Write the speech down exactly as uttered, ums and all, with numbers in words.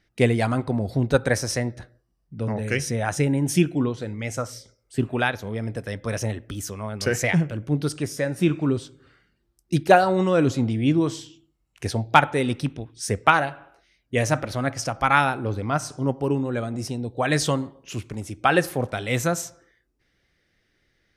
que le llaman como Junta trescientos sesenta, donde okay. se hacen en círculos, en mesas circulares. Obviamente también podría ser en el piso, ¿no? En donde sí. sea. Pero el punto es que sean círculos y cada uno de los individuos que son parte del equipo se para y a esa persona que está parada, los demás, uno por uno, le van diciendo cuáles son sus principales fortalezas